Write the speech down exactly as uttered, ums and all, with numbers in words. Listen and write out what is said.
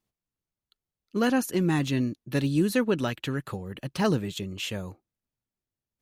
Let us imagine that a user would like to record a television show.